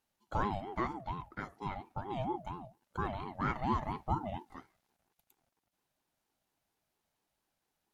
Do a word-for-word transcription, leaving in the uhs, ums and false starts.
Comandante, acción poniente, con el barrio República.